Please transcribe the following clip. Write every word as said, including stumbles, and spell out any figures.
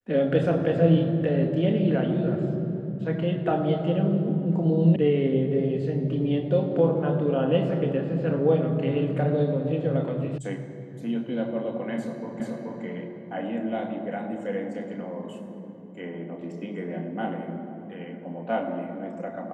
Pero empieza, empieza y te detienes y la ayudas. O sea que también tiene un, un común de, de sentimiento por naturaleza que te hace ser bueno, que es el cargo de conciencia o la conciencia. Sí, sí, yo estoy de acuerdo con eso, porque, eso, porque ahí es la gran diferencia que nos, que nos distingue de animales eh, como tal, y es nuestra capacidad